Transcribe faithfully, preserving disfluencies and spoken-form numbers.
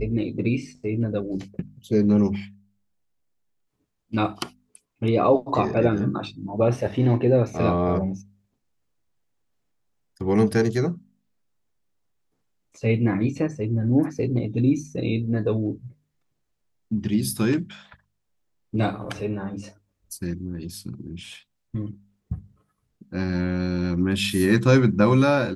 سيدنا إدريس، سيدنا داوود. سيدنا نوح. لا، هي أوقع فعلا عشان موضوع السفينة وكده، بس لا هو اه. مش. طب قولهم تاني كده. سيدنا عيسى، سيدنا نوح، سيدنا إدريس، سيدنا داوود. إدريس طيب. لا، هو سيدنا عيسى. سيدنا عيسى ماشي. مم. آه ماشي، ايه طيب الدولة